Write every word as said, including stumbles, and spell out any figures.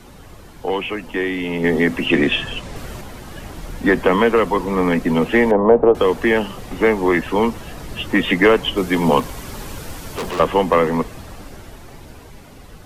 όσο και οι επιχειρήσεις. Γιατί τα μέτρα που έχουν ανακοινωθεί είναι μέτρα τα οποία δεν βοηθούν στη συγκράτηση των τιμών. Το πλαφόν παραδείγματος